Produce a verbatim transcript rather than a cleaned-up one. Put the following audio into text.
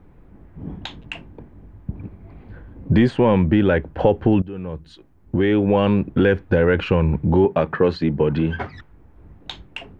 This one be like purple donuts, where one left direction go across the body.